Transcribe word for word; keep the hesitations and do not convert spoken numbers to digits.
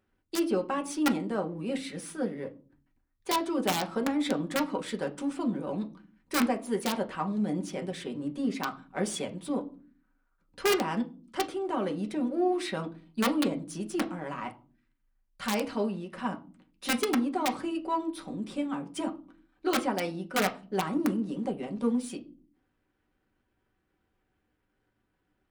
一九八七年的五月十四日，家住在河南省周口市的朱凤荣正在自家的堂屋门前的水泥地上而闲坐。突然，他听到了一阵呜呜声由远及近而来，抬头一看，只见一道黑光从天而降，落下来一个蓝莹莹的圆东西。